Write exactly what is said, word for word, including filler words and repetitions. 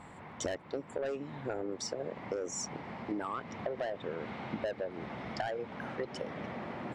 Technically, Hamza is not a letter, but a diacritic.